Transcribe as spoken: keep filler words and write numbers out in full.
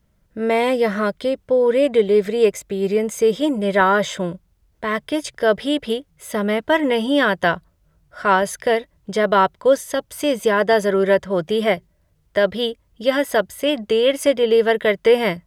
मैं यहाँ के पूरे डिलीवरी एक्सपीरियंस से ही निराश हूँ। पैकेज कभी भी समय पर नहीं आता, खासकर जब आपको सबसे ज्यादा ज़रूरत होती है, तभी यह सबसे देर से डिलीवर करते हैं।